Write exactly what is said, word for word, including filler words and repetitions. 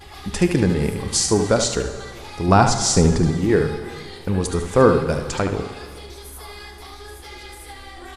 taken the name of Sylvester, the last saint in the year, and was the third of that title.